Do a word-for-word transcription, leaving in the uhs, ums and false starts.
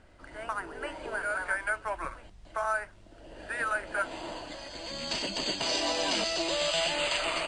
Fine, the meeting went well. Okay, no problem. Bye. See you later.